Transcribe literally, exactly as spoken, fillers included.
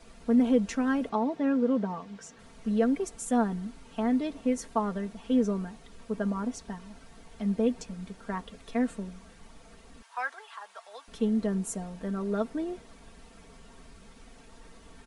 When they had tried all their little dogs, the youngest son handed his father the hazelnut with a modest bow, and begged him to crack it carefully. Hardly had the old king done so than a lovely